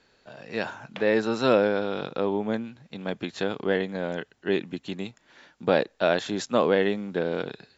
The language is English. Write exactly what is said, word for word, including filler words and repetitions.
Uh, yeah, there is also a, a woman in my picture wearing a red bikini, but uh, she's not wearing the